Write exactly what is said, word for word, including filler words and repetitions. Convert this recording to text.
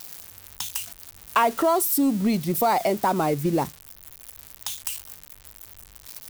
I cross two bridge before I enter my villa.